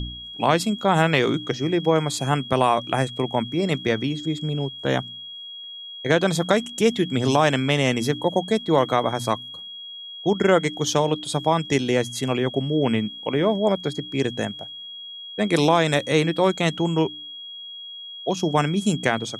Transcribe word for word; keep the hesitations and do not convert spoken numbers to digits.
laisinkaan. Hän ei ole ykkösylivoimassa. Hän pelaa lähestulkoon pienimpiä viisi viisi minuutteja. Ja käytännössä kaikki ketjut, mihin Laine menee, niin se koko ketju alkaa vähän sakkaa. Goodriokin, kun se on ollut tuossa Vantilli ja sitten siinä oli joku muu, niin oli jo huomattavasti piirteempää. Jotenkin Laine ei nyt oikein tunnu osuvan mihinkään tuossa